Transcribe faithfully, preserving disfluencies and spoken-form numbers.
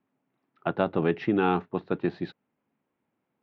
A táto väčšina v podstate si